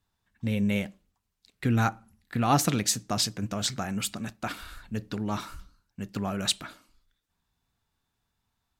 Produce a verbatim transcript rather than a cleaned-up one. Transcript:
niin, niin kyllä, kyllä Astralixit taas sitten toiselta ennustan, että nyt tullaan, nyt tullaan ylöspäin.